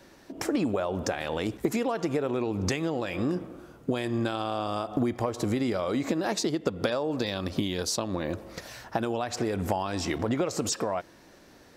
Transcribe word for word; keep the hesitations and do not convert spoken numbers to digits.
pretty well daily. If you'd like to get a little ding-a-ling when uh, we post a video, you can actually hit the bell down here somewhere and it will actually advise you. But you've got to subscribe.